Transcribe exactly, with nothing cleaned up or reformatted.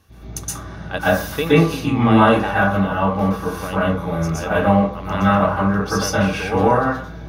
I think he might have an album for Franklin's. I don't, I'm not one hundred percent sure.